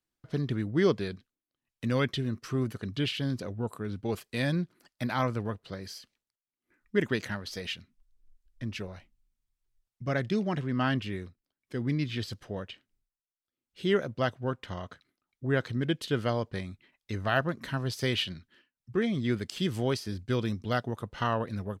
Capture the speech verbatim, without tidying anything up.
weapon to be wielded in order to improve the conditions of workers both in and out of the workplace. We had a great conversation. Enjoy. But I do want to remind you that we need your support. Here at Black Work Talk, we are committed to developing a vibrant conversation, bringing you the key voices building Black worker power in the workplace.